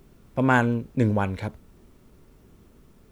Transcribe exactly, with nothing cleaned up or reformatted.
ประมาณหนึ่งวันครับ